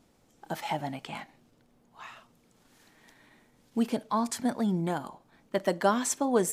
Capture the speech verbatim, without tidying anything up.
of heaven again. Wow. We can ultimately know that the gospel was